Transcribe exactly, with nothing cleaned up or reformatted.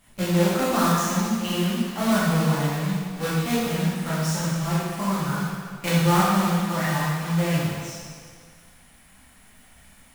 The Yokomasan and Alandaland were taken from some white fauna and brought home for art conveyance.